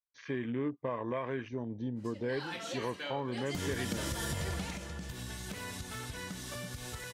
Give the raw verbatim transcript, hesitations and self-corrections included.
C'est le par la région d'Imboden qui reprend le même périmètre.